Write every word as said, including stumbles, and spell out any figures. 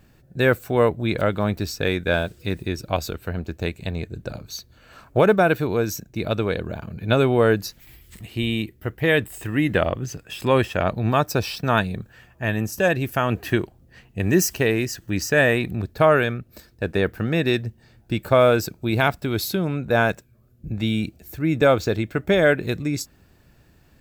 Therefore, we are going to say that it is also for him to take any of the doves. What about if it was the other way around? In other words, he prepared three doves, shlosha, umatza shnayim, and instead he found two. In this case, we say, mutarim, that they are permitted, because we have to assume that the three doves that he prepared, at least